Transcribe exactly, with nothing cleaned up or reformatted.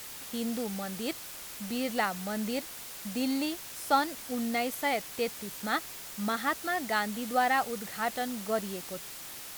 हिन्दू मन्दिर, बिरला मन्दिर, दिल्ली, सन् उन्नाइस सय तेत्तिसमा महात्मा गान्धीद्वारा उद्घाटन गरिएको